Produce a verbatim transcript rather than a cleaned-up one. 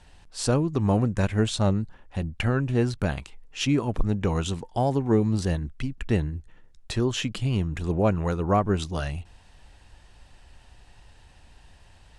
So the moment that her son had turned his back, she opened the doors of all the rooms and peeped in, till she came to the one where the robbers lay.